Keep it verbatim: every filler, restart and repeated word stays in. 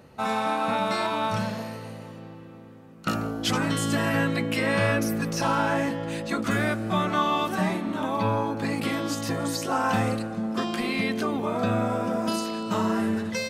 Try and stand against the tide. Your grip on all they know begins to slide. Repeat the words, I'm